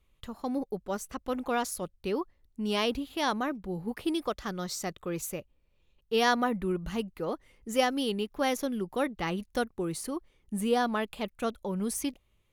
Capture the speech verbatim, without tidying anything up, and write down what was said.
তথ্যসমূহ উপস্থাপন কৰা স্বত্ত্বেও ন্যায়াধীশে আমাৰ বহুখিনি কথা নস্যাৎ কৰিছে। এয়া আমাৰ দুৰ্ভাগ্য যে আমি এনেকুৱা এজন লোকৰ দায়িত্বত পৰিছো যিয়ে আমাৰ ক্ষেত্ৰত অনুচিত